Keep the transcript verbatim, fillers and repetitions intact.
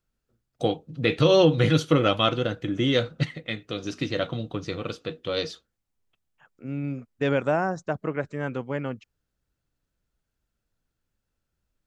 co- de todo menos programar durante el día. Entonces quisiera como un consejo respecto a eso. Mm, ¿De verdad estás procrastinando? Bueno,